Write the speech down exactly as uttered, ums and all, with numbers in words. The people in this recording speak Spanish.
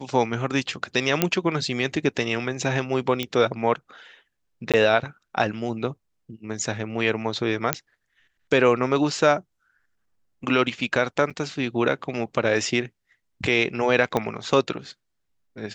o mejor dicho, que tenía mucho conocimiento y que tenía un mensaje muy bonito de amor de dar al mundo, un mensaje muy hermoso y demás, pero no me gusta glorificar tanta su figura como para decir que no era como nosotros.